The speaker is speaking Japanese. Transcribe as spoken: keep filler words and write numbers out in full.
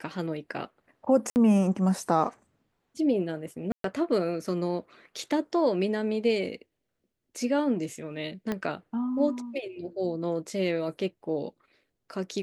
か、ハノイか。ホーチミン行きました。ホーチミンなんですね。なんか多分その北と南で違うんですよね。なんかホーチあミンの方のチェーンは結構かき